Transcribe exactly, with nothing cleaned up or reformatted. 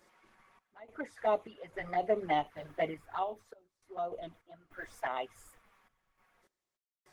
Microscopy is another method, but is also slow and imprecise.